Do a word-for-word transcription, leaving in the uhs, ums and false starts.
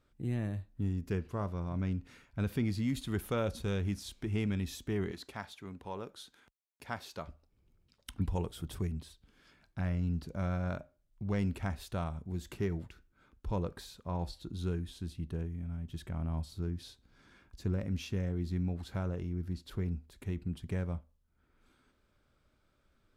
Yeah. Yeah, you did, brother. I mean, and the thing is, he used to refer to his him and his spirit as Castor and Pollux. Castor and Pollux were twins. And uh, when Castor was killed, Pollux asked Zeus, as you do, you know, just go and ask Zeus, to let him share his immortality with his twin, to keep them together.